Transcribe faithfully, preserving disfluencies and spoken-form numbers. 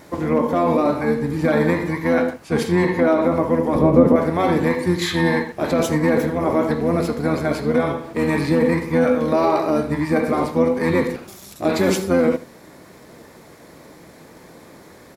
Il local de divizia electrică să știe că avem acolo consumatori foarte mari electrici și această idee ar fi una foarte bună să putem să ne asigurăm energie electrică la divizia transport electric. Acest